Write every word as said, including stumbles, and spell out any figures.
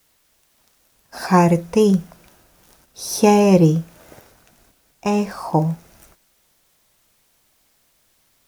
χαρτί, χέρι, έχω.